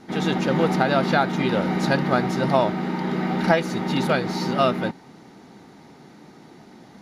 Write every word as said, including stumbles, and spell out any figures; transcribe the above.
就是全部材料下去了，成团之后，开始计算十二分。